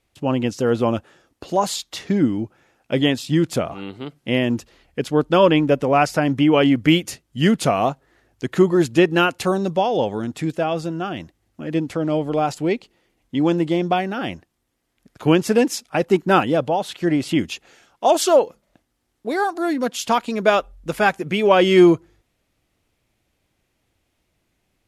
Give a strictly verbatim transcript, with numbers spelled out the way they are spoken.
one against Arizona, plus two against Utah. Mm-hmm. And it's worth noting that the last time B Y U beat Utah, the Cougars did not turn the ball over in two thousand nine. Well, they didn't turn over last week. You win the game by nine. Coincidence? I think not. Yeah, ball security is huge. Also, we aren't really much talking about the fact that B Y U